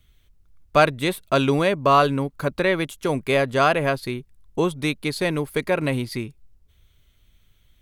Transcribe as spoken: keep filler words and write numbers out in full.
ਪਰ ਜਿਸ ਅਲੂਏਂ ਬਾਲ ਨੂੰ ਖਤਰੇ ਵਿਚ ਝੋਂਕਿਆ ਜਾ ਰਿਹਾ ਸੀ, ਉਸ ਦੀ ਕਿਸੇ ਨੂੰ ਫਿਕਰ ਨਹੀਂ ਸੀ.